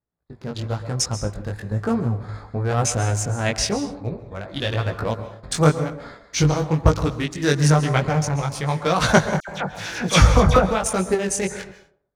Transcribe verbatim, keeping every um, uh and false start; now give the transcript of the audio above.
Peut-être qu'R J Barkin ne sera pas tout à fait d'accord, mais on, on verra sa, sa réaction. Bon, voilà, il a l'air d'accord. Tout va bien. Je ne raconte pas trop de bêtises à dix heures du matin, ça me rassure encore. On va pouvoir s'intéresser